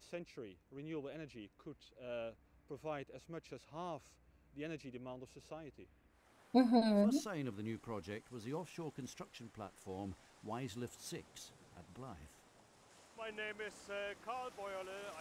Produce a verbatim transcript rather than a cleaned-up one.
century, renewable energy could uh, provide as much as half the energy demand of society. Mm-hmm. The first sign of the new project was the offshore construction platform Wiselift six at Blyth. My name is uh, Carl Boyerle.